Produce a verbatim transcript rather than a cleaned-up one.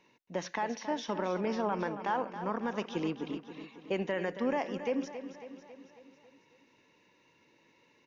Descansa sobre la més elemental norma d'equilibri entre natura i temps.